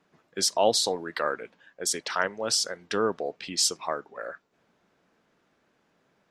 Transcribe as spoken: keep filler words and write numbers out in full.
is also regarded as a timeless and durable piece of hardware.